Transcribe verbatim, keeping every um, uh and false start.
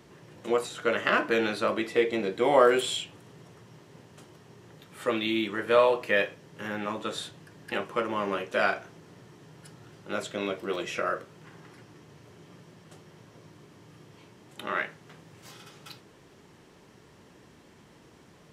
what's going to happen is I'll be taking the doors from the Revell kit and I'll just, you know, put them on like that, and that's going to look really sharp. Alright.